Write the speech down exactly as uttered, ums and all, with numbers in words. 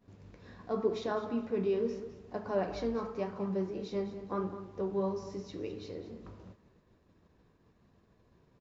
a bookshelf be produced, a collection of their conversations on the world's situation